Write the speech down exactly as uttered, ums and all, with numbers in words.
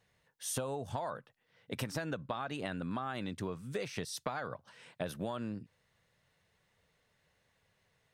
so hard. It can send the body and the mind into a vicious spiral as one